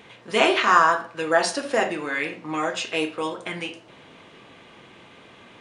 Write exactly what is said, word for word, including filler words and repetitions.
They have the rest of February, March, April, and the